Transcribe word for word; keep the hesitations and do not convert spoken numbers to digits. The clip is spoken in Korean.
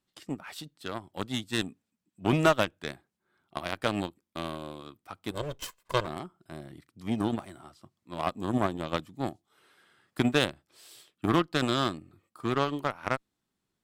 치킨 맛있죠. 어디 이제 못 나갈 때 어, 약간 뭐 어, 밖에 너무 춥거나 예, 이렇게 눈이 너무 많이 나와서 너무 많이 와가지고 근데 이럴 때는 그런 걸 알아.